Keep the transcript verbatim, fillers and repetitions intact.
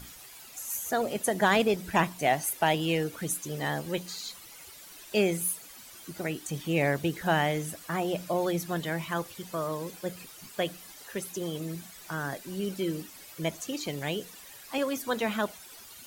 So it's a guided practice by you, Christina, which is great to hear, because I always wonder how people like like Christine, uh, you do meditation, right? I always wonder how